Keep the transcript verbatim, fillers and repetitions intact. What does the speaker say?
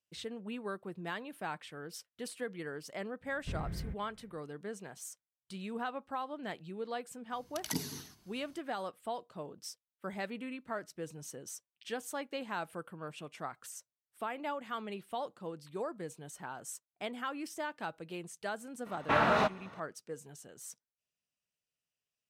We work with manufacturers, distributors, and repair shops who want to grow their business. Do you have a problem that you would like some help with? We have developed fault codes for heavy-duty parts businesses, just like they have for commercial trucks. Find out how many fault codes your business has and how you stack up against dozens of other heavy-duty parts businesses.